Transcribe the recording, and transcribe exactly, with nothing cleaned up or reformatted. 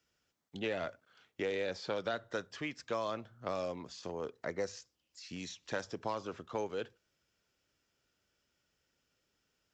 Yeah, yeah, yeah. So that the tweet's gone. Um, so I guess he's tested positive for COVID.